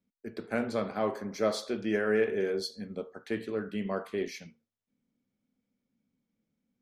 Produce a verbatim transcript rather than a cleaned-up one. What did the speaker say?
It depends on how congested the area is in the particular demarcation.